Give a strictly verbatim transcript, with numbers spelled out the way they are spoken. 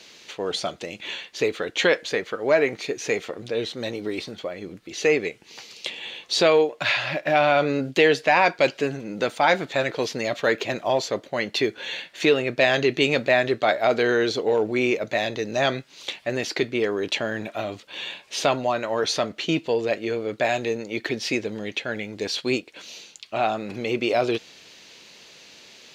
for something, save for a trip, save for a wedding, save for, there's many reasons why he would be saving. So um, there's that, but then the Five of Pentacles in the upright can also point to feeling abandoned, being abandoned by others, or we abandon them. And this could be a return of someone or some people that you have abandoned. You could see them returning this week. Um, maybe others.